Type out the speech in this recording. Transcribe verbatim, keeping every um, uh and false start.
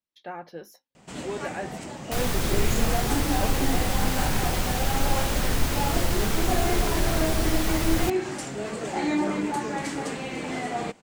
Staates wurde als Folge